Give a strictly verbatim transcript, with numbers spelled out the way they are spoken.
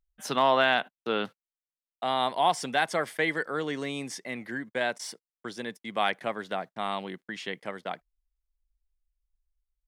and all that. So. Um, awesome. That's our favorite early leans and group bets presented to you by Covers dot com. We appreciate Covers dot com.